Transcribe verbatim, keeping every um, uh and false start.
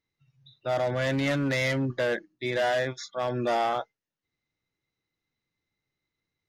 The Romanian name derives from the